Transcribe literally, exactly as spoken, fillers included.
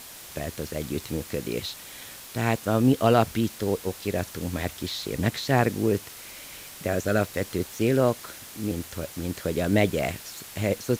szerepelt az együttműködés. Tehát a mi alapító okiratunk már kissé megsárgult, de az alapvető célok, mint, mint hogy a megye